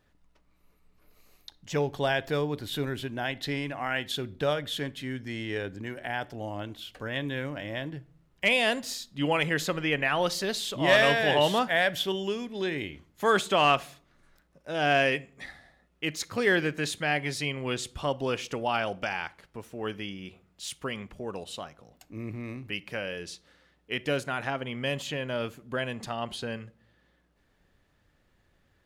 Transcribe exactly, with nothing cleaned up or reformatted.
Joel Clatto with the Sooners at nineteen. All right, so Doug sent you the uh, the new Athlons, brand new, and and do you want to hear some of the analysis on yes, Oklahoma? Absolutely. First off, uh, it's clear that this magazine was published a while back before the spring portal cycle, mm-hmm. because it does not have any mention of Brennan Thompson.